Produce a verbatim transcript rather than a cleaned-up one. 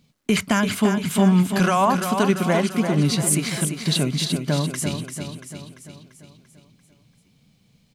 Ich denke, ich vom, vom, vom Grad von der Überwältigung ist es sicher der schönste Tag gewesen.